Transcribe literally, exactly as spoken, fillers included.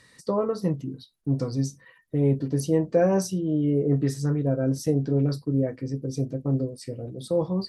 todos los sentidos. Entonces, eh, tú te sientas y empiezas a mirar al centro de la oscuridad que se presenta cuando cierras los ojos